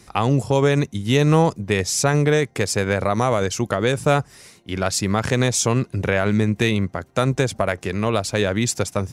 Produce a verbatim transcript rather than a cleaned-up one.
a un joven lleno de sangre que se derramaba de su cabeza, y las imágenes son realmente impactantes. Para quien no las haya visto, están